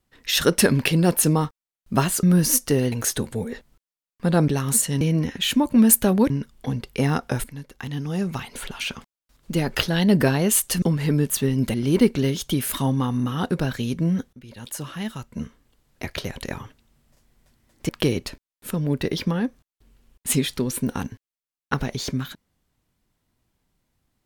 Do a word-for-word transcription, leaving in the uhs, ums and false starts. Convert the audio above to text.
Schritte im Kinderzimmer. Was müsste, denkst du wohl? Madame Larsen den schmucken Mister Wood und er öffnet eine neue Weinflasche. Der kleine Geist, um Himmels Willen lediglich die Frau Mama überreden, wieder zu heiraten, erklärt er. Das geht, vermute ich mal. Sie stoßen an. Aber ich mache